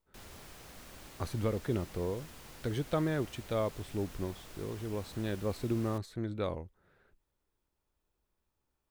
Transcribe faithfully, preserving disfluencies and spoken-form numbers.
asi dva roky na to, takže tam je určitá posloupnost, jo, že vlastně dva tisíce sedmnáct se mi zdál